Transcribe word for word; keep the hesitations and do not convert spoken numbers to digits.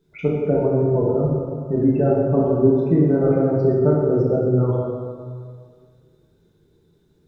Przedtem, o nie powiem, nie widziałem twarzy ludzkiej wyrażającej tak bezwzględny osąd.